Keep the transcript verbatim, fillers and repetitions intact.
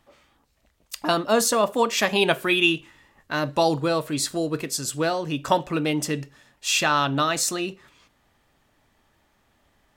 Um, also, I thought Shaheen Afridi uh, bowled well for his four wickets as well. He complemented Shah nicely.